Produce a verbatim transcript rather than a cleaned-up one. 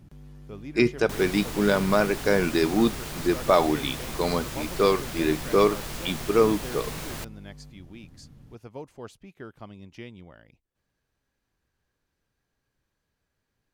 Esta película marca el debut de Pauly como escritor, director y productor. With a vote for speaker coming in January.